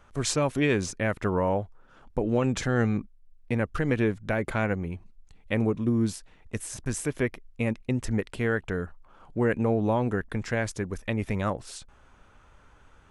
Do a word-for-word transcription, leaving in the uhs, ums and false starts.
For self is, after all, but one term in a primitive dichotomy, and would lose its specific and intimate character were it no longer contrasted with anything else.